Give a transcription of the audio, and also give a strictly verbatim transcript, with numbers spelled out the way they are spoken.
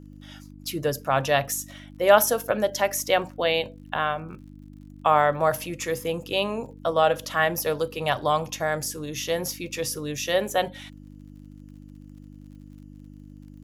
to those projects. They also, from the tech standpoint, um, are more future thinking. A lot of times they're looking at long-term solutions, future solutions, and